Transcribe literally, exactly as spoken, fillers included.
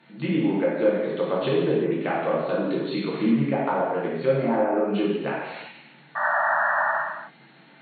di divulgazione che sto facendo è dedicato alla salute psicofisica, alla prevenzione e alla longevità.